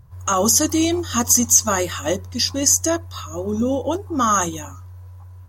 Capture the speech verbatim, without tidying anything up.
Außerdem hat sie zwei Halbgeschwister, Paulo und Maja.